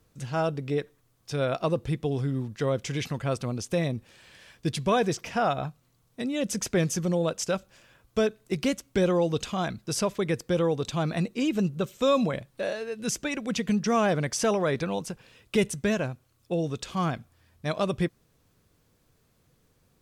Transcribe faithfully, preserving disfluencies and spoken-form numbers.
It's hard to get uh, other people who drive traditional cars to understand that you buy this car, and yeah, it's expensive and all that stuff, but it gets better all the time. The software gets better all the time, and even the firmware, uh, the speed at which it can drive and accelerate and all that stuff, gets better all the time. Now, other people